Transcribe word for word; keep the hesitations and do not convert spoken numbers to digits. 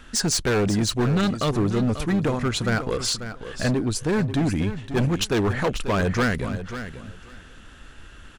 These Hesperides were none other than the three daughters of Atlas, and it was their duty, in which they were helped by a dragon,